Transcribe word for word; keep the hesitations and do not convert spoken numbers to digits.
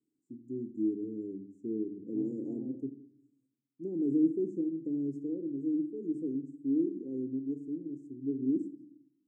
Que doideira, é, sério. É, é, é muito... Não, mas aí fechando então a história, mas aí foi isso. Aí a gente foi, aí eu não gostei uma segunda vez.